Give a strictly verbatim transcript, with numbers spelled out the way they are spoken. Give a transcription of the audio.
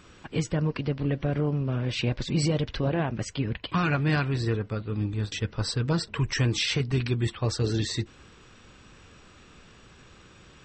ეს დამოკიდებულება რომ შეაფასო იზიარებ თუ არა ამას გიორგი? არა, მე არ ვიზიარებ ბატონო გიორგი შეფასებას, თუ ჩვენ შედეგების თვალსაზრისით